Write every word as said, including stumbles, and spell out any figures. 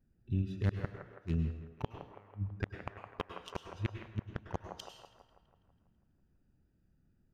e assim